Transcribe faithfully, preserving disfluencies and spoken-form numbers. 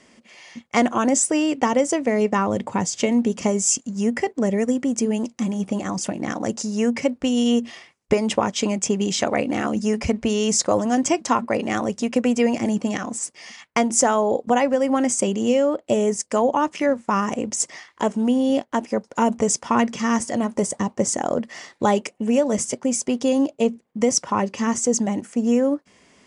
And honestly, that is a very valid question because you could literally be doing anything else right now. Like you could be binge watching a T V show right now. You could be scrolling on TikTok right now. Like you could be doing anything else. And so what I really want to say to you is go off your vibes of me, of your, of this podcast and of this episode. Like realistically speaking, if this podcast is meant for you,